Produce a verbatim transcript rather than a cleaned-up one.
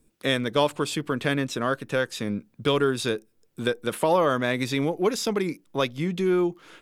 and the golf course superintendents and architects and builders that that, that follow our magazine, what, what does somebody like you do